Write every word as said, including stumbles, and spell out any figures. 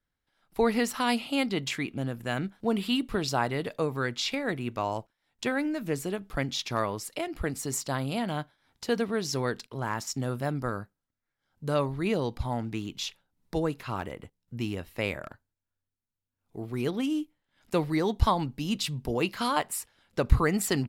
for his high-handed treatment of them when he presided over a charity ball during the visit of Prince Charles and Princess Diana to the resort last November. The real Palm Beach boycotted the affair. Really? The real Palm Beach boycotts the Prince and